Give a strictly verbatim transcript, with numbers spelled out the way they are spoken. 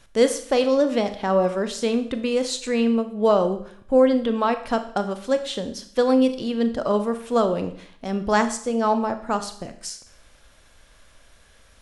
This fatal event, however, seemed to be a stream of woe poured into my cup of afflictions, filling it even to overflowing, and blasting all my prospects.